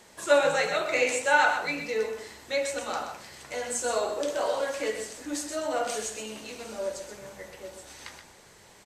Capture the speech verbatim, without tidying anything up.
So I was like, okay, stop, redo, mix them up. And so with the older kids who still love this game, even though it's for younger kids,